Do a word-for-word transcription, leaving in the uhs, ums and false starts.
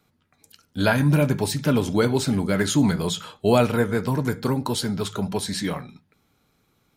La hembra deposita los huevos en lugares húmedos o alrededor de troncos en descomposición.